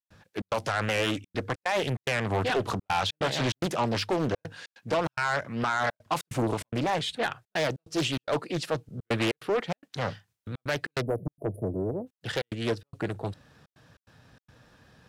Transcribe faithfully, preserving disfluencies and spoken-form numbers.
dat daarmee de partij intern wordt ja. opgeblazen. Dat ja, ja. ze dus niet anders konden dan haar maar af te voeren van die lijst. Ja, nou ja, dat is ook iets wat beweerd wordt. Hè? Ja. Wij kunnen dat niet controleren. Degene die dat wel kunnen controleren.